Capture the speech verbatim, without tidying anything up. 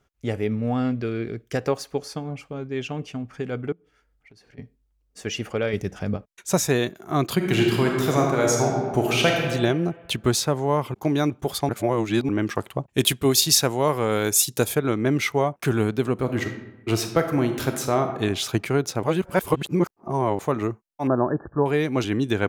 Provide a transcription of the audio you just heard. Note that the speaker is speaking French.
Il y avait moins de quatorze pour cent, je crois, des gens qui ont pris la bleue. Je sais plus. Ce chiffre-là était très bas. Ça, c'est un truc que j'ai trouvé très intéressant. Pour chaque dilemme, tu peux savoir combien de pourcents ont fait le même choix que toi. Et tu peux aussi savoir euh, si tu as fait le même choix que le développeur du jeu. Je sais pas comment il traite ça et je serais curieux de savoir. Bref, oh, au fois le jeu. En allant explorer, moi j'ai mis des réponses